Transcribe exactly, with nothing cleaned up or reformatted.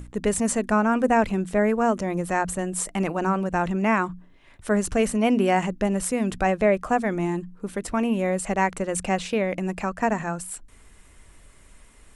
The business had gone on without him very well during his absence, and it went on without him now, for his place in India had been assumed by a very clever man who for twenty years had acted as cashier in the Calcutta house.